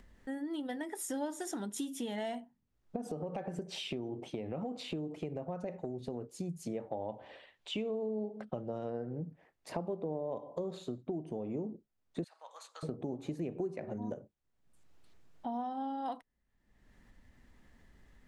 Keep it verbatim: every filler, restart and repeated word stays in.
嗯，你们那个时候是什么季节嘞？那时候大概是秋天，然后秋天的话，在欧洲的季节哦，就可能差不多二十度左右，就差不多二十二十度，其实也不会讲很哦冷。哦